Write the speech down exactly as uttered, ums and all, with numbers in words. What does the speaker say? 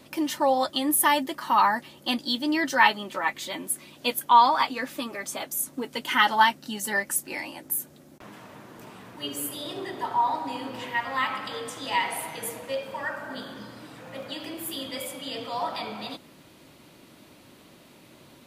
control inside the car and even your driving directions. It's all at your fingertips with the Cadillac user experience. We've seen that the all-new Cadillac A T S is fit for a queen, but you can see this vehicle and many